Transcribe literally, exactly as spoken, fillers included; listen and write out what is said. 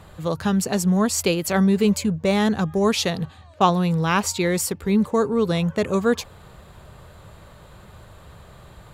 comes as more states are moving to ban abortion following last year's Supreme Court ruling that overturned